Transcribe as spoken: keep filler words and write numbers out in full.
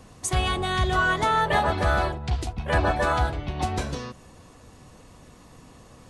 سينال على رمضان رمضان